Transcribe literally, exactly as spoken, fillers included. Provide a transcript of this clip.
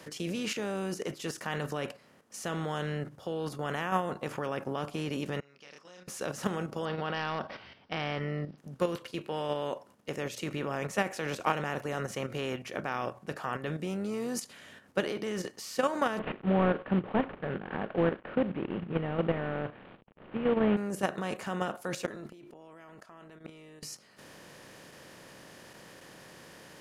T V shows, it's just kind of like someone pulls one out, if we're like lucky to even get a glimpse of someone pulling one out, and both people, if there's two people having sex, are just automatically on the same page about the condom being used. But it is so much more complex than that, or it could be. You know, there are feelings that might come up for certain people around condom use.